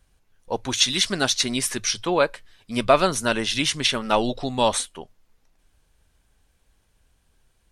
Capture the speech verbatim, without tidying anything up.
"Opuściliśmy nasz cienisty przytułek i niebawem znaleźliśmy się na łuku mostu."